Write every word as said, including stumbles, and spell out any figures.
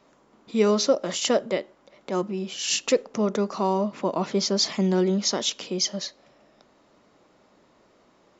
he also assured that there will be strict protocol for officers handling such cases